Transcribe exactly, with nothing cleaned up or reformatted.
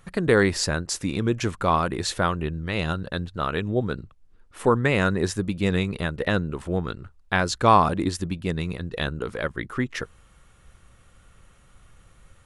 secondary sense, the image of God is found in man and not in woman. For man is the beginning and end of woman, as God is the beginning and end of every creature.